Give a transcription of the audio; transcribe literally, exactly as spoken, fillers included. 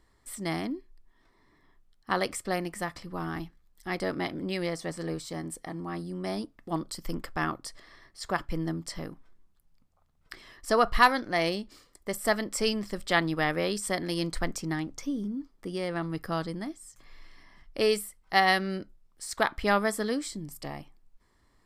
Listening. I'll explain exactly why I don't make New Year's resolutions and why you may want to think about scrapping them too. So apparently the seventeenth of January, certainly in twenty nineteen, the year I'm recording this, is um, Scrap Your Resolutions Day.